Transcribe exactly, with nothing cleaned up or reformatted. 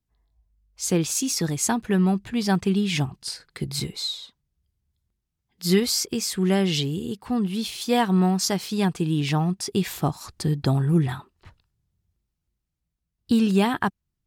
Celle-ci serait simplement plus intelligente que Zeus. Zeus est soulagé et conduit fièrement sa fille intelligente et forte dans l'Olympe. Il y a à